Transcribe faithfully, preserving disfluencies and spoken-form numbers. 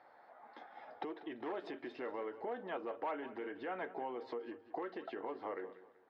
Тут і досі після Великодня запалюють дерев'яне колесо і котять його згори.